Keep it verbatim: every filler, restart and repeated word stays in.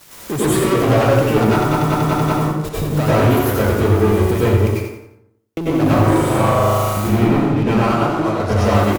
उसके भारत की तारीफ करते हुए लिखते हैं